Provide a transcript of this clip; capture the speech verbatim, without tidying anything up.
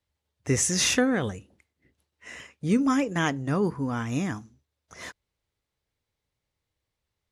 This is Shirley. You might not know who I am,